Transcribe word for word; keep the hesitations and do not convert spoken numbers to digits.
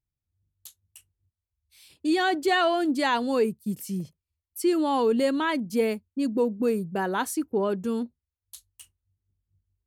Iyán jẹ́ oúnjẹ àwọn Èkìtì tí wọn ò lè má jẹ ní gbogbo ìgbà lásìkò ọdún.